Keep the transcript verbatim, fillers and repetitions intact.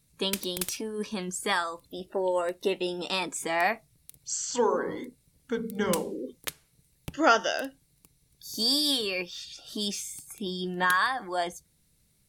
thinking to himself before giving answer. Sorry, but no. Brother. Here, Hisima was